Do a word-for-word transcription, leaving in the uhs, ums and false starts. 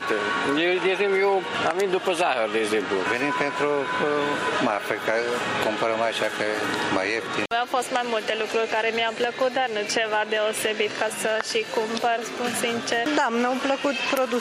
Eu, de exemplu, eu am venit după zahăr, de exemplu. Venim pentru marfă, că cumpărăm așa că mai ieftin. Au fost mai multe lucruri care mi-au plăcut, dar nu ceva deosebit ca să și cumpăr, spun sincer. Da, mi-au plăcut produse.